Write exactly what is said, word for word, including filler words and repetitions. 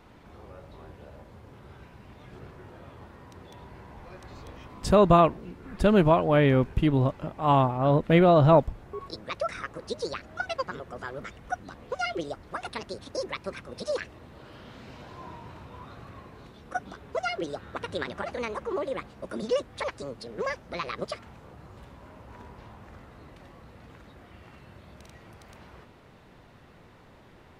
Tell about, tell me about where your people are. I'll, maybe I'll help.